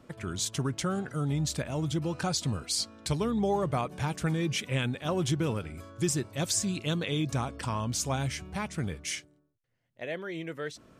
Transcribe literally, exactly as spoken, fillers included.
to return earnings to eligible customers. To learn more about patronage and eligibility, visit f c m a dot com slash patronage. At Emory University.